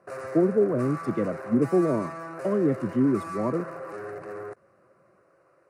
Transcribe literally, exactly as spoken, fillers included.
affordable way to get a beautiful lawn. All you have to do is water,